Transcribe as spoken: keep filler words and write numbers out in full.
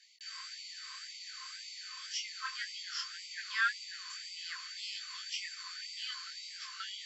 Ничего не нужно, я тебе ничего не нужно.